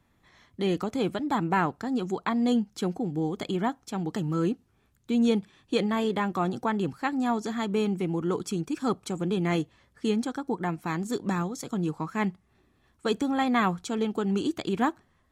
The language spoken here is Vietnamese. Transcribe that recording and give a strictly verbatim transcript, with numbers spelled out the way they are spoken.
để có thể vẫn đảm bảo các nhiệm vụ an ninh chống khủng bố tại Iraq trong bối cảnh mới. Tuy nhiên, hiện nay đang có những quan điểm khác nhau giữa hai bên về một lộ trình thích hợp cho vấn đề này, khiến cho các cuộc đàm phán dự báo sẽ còn nhiều khó khăn. Vậy tương lai nào cho Liên quân Mỹ tại Iraq?